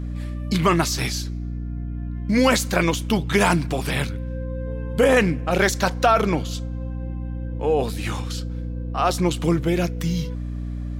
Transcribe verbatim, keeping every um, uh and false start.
Y Manasés, muéstranos tu gran poder. Ven a rescatarnos. Oh Dios, haznos volver a ti.